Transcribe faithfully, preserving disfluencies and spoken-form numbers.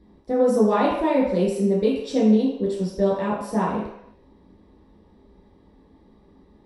There was a wide fireplace in the big chimney, which was built outside.